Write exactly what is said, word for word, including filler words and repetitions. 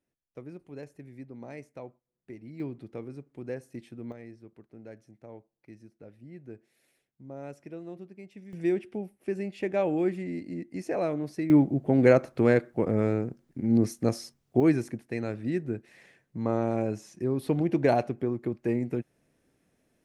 talvez eu pudesse ter vivido mais tal período, talvez eu pudesse ter tido mais oportunidades em tal quesito da vida, mas querendo ou não, tudo que a gente viveu, tipo, fez a gente chegar hoje e, e sei lá, eu não sei o, o quão grato tu é co- ah, nos- nas coisas que tu tem na vida, mas eu sou muito grato pelo que eu tenho, então